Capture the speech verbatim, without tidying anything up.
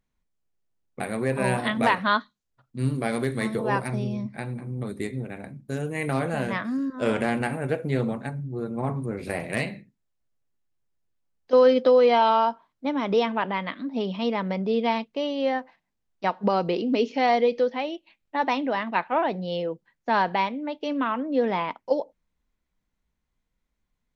Bạn có biết Ồ, à, ăn vặt bạn hả? ừ, bạn có biết mấy Ăn chỗ vặt thì ăn ăn ăn nổi tiếng ở Đà Nẵng? Tớ nghe nói Đà là Nẵng ở Đà ờ, Nẵng là rất nhiều món ăn vừa ngon vừa rẻ đấy. tôi tôi ờ, nếu mà đi ăn vặt Đà Nẵng thì hay là mình đi ra cái ờ, dọc bờ biển Mỹ Khê đi, tôi thấy nó bán đồ ăn vặt rất là nhiều, rồi bán mấy cái món như là ú,